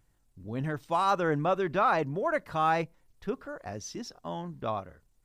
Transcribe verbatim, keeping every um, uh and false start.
When her father and mother died, Mordecai took her as his own daughter.